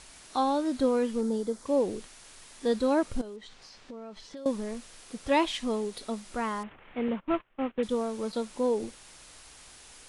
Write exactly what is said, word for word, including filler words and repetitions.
All the doors were made of gold. The doorposts were of silver, the thresholds of brass, and the hoof of the door was of gold.